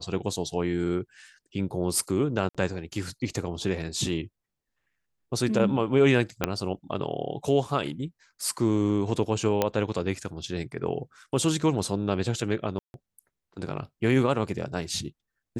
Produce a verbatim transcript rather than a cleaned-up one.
それこそそういう貧困を救う団体とかに寄付できたかもしれへんし、まあ、そういった、うん、まあ、よりなんていうかな、その、あの、広範囲に救う施しを与えることはできたかもしれへんけど、まあ、正直俺もそんなめちゃくちゃめ、あの、なんていうかな、余裕があるわけではないし、